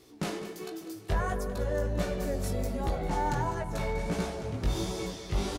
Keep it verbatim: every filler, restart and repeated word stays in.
That's when I look into your eyes.